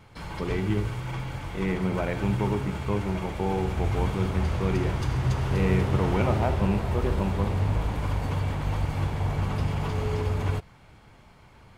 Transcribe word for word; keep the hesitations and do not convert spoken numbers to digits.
colegio. Eh, me parece un poco chistoso, un poco jocoso esa historia. Eh, pero bueno, ajá, son historias, son cosas.